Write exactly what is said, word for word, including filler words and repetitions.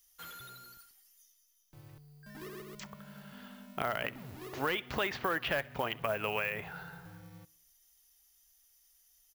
Alright. Great place for a checkpoint, by the way.